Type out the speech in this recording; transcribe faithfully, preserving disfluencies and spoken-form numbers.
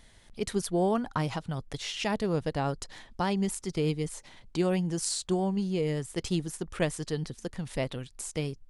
It was worn, I have not the shadow of a doubt, by Mister Davis during the stormy years that he was the President of the Confederate States.